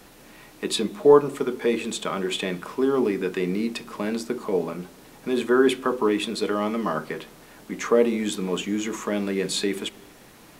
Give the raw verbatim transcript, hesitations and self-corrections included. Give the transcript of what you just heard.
It's important for the patients to understand clearly that they need to cleanse the colon, and there's various preparations that are on the market. We try to use the most user-friendly and safest